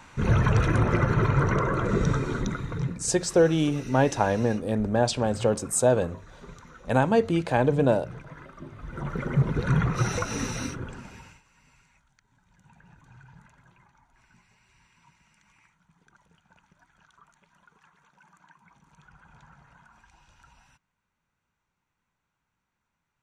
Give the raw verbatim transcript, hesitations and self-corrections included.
six thirty my time, and, and the mastermind starts at seven. And I might be kind of in a...